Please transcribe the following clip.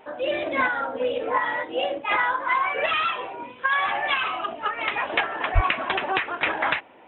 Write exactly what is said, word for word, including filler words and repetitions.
You know we love you so. Hooray! Hooray!